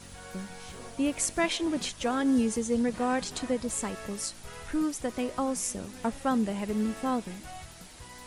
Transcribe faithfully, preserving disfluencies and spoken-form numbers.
The expression which John uses in regard to the disciples proves that they also are from the Heavenly Father.